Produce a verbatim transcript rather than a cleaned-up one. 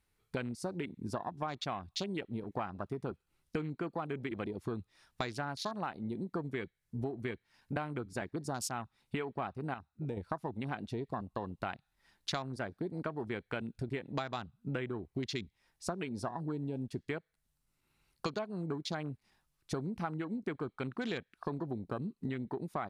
cần xác định rõ vai trò, trách nhiệm hiệu quả và thiết thực. Từng cơ quan đơn vị và địa phương phải rà soát lại những công việc, vụ việc đang được giải quyết ra sao, hiệu quả thế nào để khắc phục những hạn chế còn tồn tại. Trong giải quyết các vụ việc cần thực hiện bài bản, đầy đủ quy trình, xác định rõ nguyên nhân trực tiếp. Công tác đấu tranh chống tham nhũng tiêu cực cần quyết liệt, không có vùng cấm nhưng cũng phải